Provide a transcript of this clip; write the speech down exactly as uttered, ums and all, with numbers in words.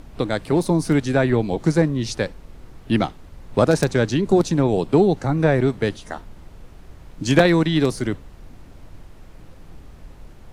が共存する時代を目前にして、今私たちは人工知能をどう考えるべきか。時代をリードする